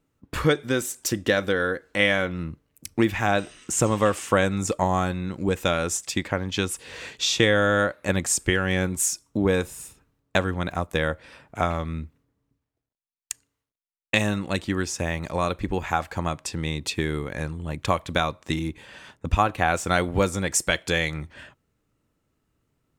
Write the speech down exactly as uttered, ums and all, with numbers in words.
put this together, and we've had some of our friends on with us to kind of just share an experience with everyone out there. Um, and like you were saying, a lot of people have come up to me too and like talked about the the podcast, and I wasn't expecting